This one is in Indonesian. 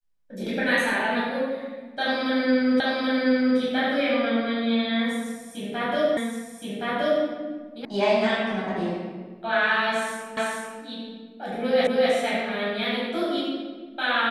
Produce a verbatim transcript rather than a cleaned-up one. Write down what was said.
Jadi penasaran aku, temen-temen kita tuh yang namanya Sinta tuh, Sinta tuh ya, Iya ingat kenapa dia? kelas I, dulu dulu S M A-nya itu I P A.